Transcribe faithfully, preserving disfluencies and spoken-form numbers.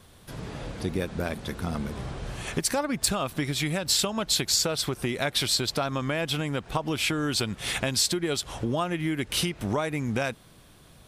to get back to comedy. It's got to be tough because you had so much success with The Exorcist. I'm imagining the publishers and, and studios wanted you to keep writing that